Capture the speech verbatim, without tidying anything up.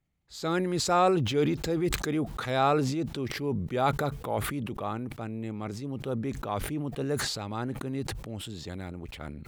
سٲنۍ مِثال جٲری تھٲوِتھ کٔرِو خیال زِ تُہۍ چھِو بیٛاکھ اکھ کافی دُکان پننہِ مرضی مُطٲبِق کافی مُتعلق سامان کٕنِتھ پونٛسہٕ زینان وٕچھان۔